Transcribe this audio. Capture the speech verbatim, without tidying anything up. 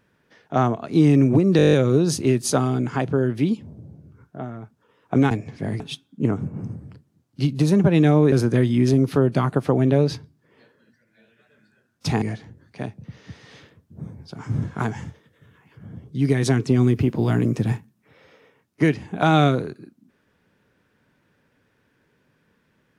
Um, in Windows, it's on Hyper-V. Uh, I'm not very, you know. Does anybody know is that they're using for Docker for Windows? ten. Good. Okay. So I'm, you guys aren't the only people learning today. Good. Uh,